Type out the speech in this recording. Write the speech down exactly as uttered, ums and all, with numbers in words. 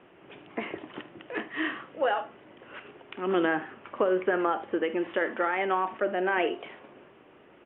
Well, I'm going to close them up so they can start drying off for the night.